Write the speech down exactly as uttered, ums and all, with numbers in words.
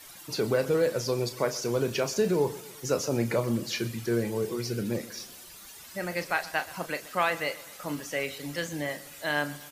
to weather it as long as prices are well adjusted, or is that something governments should be doing, or, or is it a mix? I think that goes back to that public-private conversation, doesn't it? Um,